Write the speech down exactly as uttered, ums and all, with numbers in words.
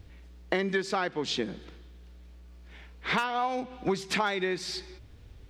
and discipleship. How was Titus